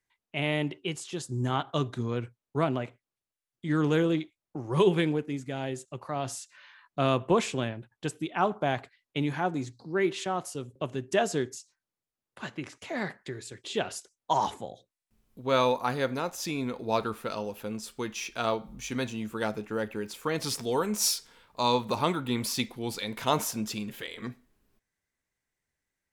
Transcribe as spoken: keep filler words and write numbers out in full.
And it's just not a good run. Like, you're literally roving with these guys across uh, bushland, just the outback, and you have these great shots of, of the deserts, but these characters are just awful. Well, I have not seen Water for Elephants, which uh, should mention you forgot the director. It's Francis Lawrence of the Hunger Games sequels and Constantine fame.